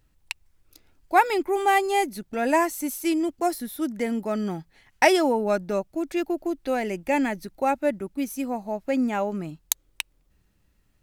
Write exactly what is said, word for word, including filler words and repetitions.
Kwame Nkrumah nye dukplɔla si si nukpɔsusu de ŋgɔ nɔ eye wòwɔ dɔ kutrikukutɔe le Ghana dukɔa ƒe ɖokuisixɔxɔ ƒe nyawo me.